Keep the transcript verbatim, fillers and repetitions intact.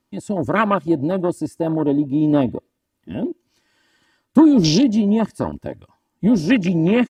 są w ramach jednego systemu religijnego. Nie? Tu już Żydzi nie chcą tego. Już Żydzi nie